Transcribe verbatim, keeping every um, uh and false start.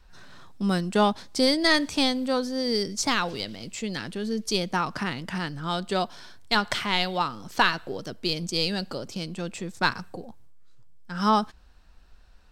我们就其实那天就是下午也没去哪，就是街道看一看，然后就要开往法国的边界，因为隔天就去法国。然后